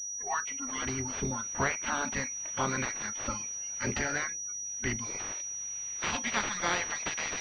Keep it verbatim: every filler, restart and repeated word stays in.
forward to providing you with some more great content on the next episode. Until then, be blessed. I hope you got some value from today's